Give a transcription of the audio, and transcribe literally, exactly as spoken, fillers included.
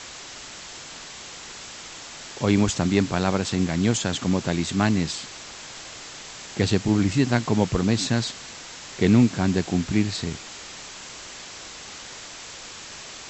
Oímos también palabras engañosas como talismanes, que se publicitan como promesas que nunca han de cumplirse.